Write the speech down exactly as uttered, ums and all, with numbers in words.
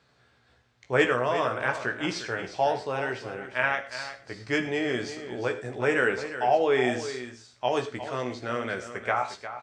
Later on, after Easter, in Paul's letters and in Acts, the good news later is always, always becomes known as the gospel.